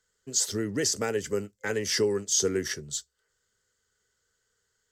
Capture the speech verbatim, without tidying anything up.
through risk management and insurance solutions.